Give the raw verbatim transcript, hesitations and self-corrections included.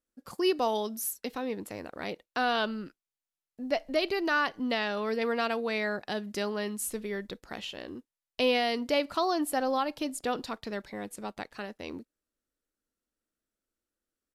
Klebold's, if I'm even saying that right, um, th- they did not know, or they were not aware of Dylan's severe depression. And Dave Collins said a lot of kids don't talk to their parents about that kind of thing.